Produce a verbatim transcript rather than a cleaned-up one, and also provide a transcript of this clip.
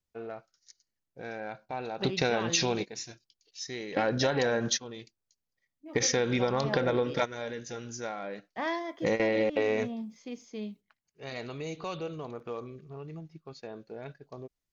palla, eh, a palla Quelli tutti arancioni, gialli? che se- sì, Che ah, gialli e bello! arancioni Io che quelli non servivano li anche ad avevo allontanare visti. le zanzare. Eh, che Eh, carini! Sì, sì. eh, non mi ricordo il nome, però me lo dimentico sempre, anche quando